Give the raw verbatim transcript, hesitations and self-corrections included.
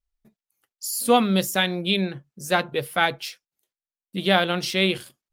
سم سنگین زد به فک. دیگه الان شیخ